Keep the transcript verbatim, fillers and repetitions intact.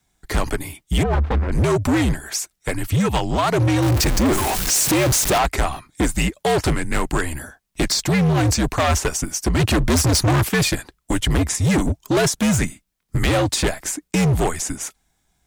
Company. You want no-brainers. And if you have a lot of mailing to do, Stamps dot com is the ultimate no-brainer. It streamlines your processes to make your business more efficient, which makes you less busy. Mail checks, invoices,